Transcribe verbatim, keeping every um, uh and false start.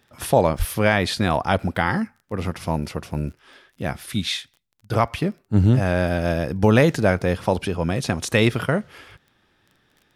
vallen vrij snel uit elkaar. Worden een soort van, soort van ja, vies drapje. Mm-hmm. Uh, boleten daartegen valt op zich wel mee. Het zijn wat steviger.